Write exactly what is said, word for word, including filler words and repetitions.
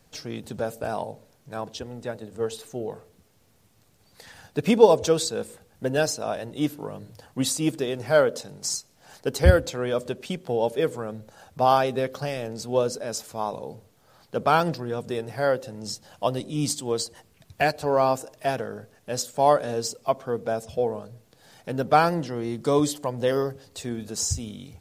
to Bethel. Now jumping down to verse four. The people of Joseph, Manasseh, and Ephraim received the inheritance. The territory of the people of Ephraim by their clans was as follows. The boundary of the inheritance on the east was Ataroth Adar, as far as Upper Beth Horon, and the boundary goes from there to the sea.